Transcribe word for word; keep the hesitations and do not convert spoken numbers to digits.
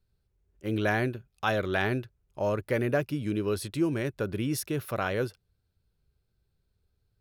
England, Ireland اور Canada کی یونیورسٹیوں میں تدریس کے فرائض